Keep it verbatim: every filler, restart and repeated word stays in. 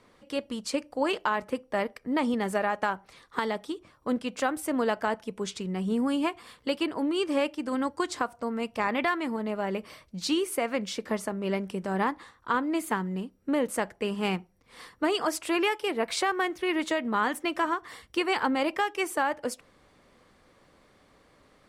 के पीछे कोई आर्थिक तर्क नहीं नजर आता। हालांकि उनकी ट्रंप से मुलाकात की पुष्टि नहीं हुई है, लेकिन उम्मीद है कि दोनों कुछ हफ्तों में कनाडा में होने वाले जी सेवन शिखर सम्मेलन के दौरान आमने सामने मिल सकते हैं। वहीं ऑस्ट्रेलिया के रक्षा मंत्री रिचर्ड मार्ल्स ने कहा कि वे अमेरिका के साथ